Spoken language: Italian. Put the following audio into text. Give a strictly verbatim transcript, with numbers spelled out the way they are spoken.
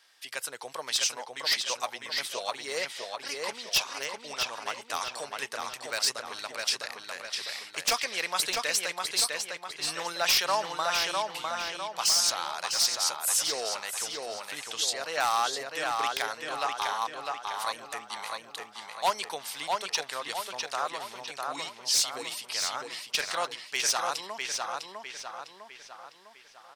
compromessa, sono riuscito a venirne fuori e ricominciare una normalità completamente diversa da quella precedente. E ciò che mi è rimasto in testa è questo: non lascerò mai passare la sensazione che un conflitto sia reale derubricandola a fraintendimento. Ogni conflitto cercherò di affrontarlo nel momento in cui si verificherà, cercherò di pesarlo